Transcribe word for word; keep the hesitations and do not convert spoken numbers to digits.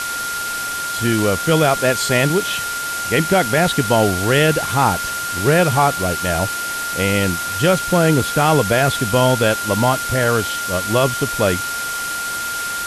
to uh, fill out that sandwich. Gamecock basketball red hot, red hot right now, and just playing a style of basketball that Lamont Paris uh, loves to play.